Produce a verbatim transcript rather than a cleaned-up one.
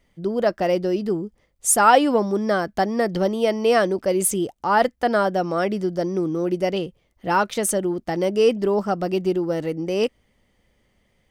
ದೂರ ಕರೆದೊಯ್ದು ಸಾಯುವ ಮುನ್ನ ತನ್ನ ಧ್ವನಿಯನ್ನೇ ಅನುಕರಿಸಿ ಆರ್ತನಾದ ಮಾಡಿದುದನ್ನು ನೋಡಿದರೆ ರಾಕ್ಷಸರು ತನಗೇ ದ್ರೋಹ ಬಗೆದಿರುವರೆಂದೇ